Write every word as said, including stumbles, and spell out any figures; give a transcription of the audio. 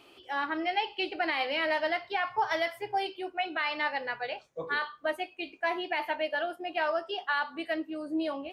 हमने ना एक किट बनाए हुए हैं अलग अलग कि आपको अलग से कोई इक्विपमेंट बाय ना करना पड़े। okay. आप बस एक किट का ही पैसा पे करो। उसमें क्या होगा कि आप भी कंफ्यूज नहीं होंगे